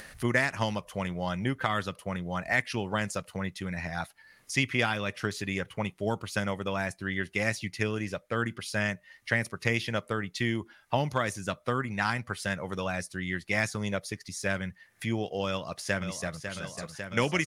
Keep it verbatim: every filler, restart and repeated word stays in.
Food at home up twenty-one, new cars up twenty-one, actual rents up twenty-two and a half, C P I electricity up twenty-four percent over the last three years, gas utilities up thirty percent, transportation up thirty-two, home prices up thirty-nine percent over the last three years, gasoline up sixty-seven, fuel oil up seventy-seven percent. Nobody